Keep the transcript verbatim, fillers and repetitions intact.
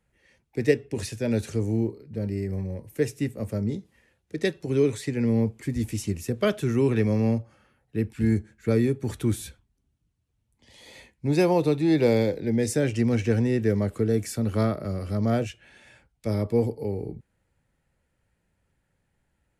Peut-être pour certains d'entre vous dans les moments festifs en famille, peut-être pour d'autres aussi dans les moments plus difficiles. Ce n'est pas toujours les moments les plus joyeux pour tous. Nous avons entendu le, le message dimanche dernier de ma collègue Sandra euh, Ramage par rapport au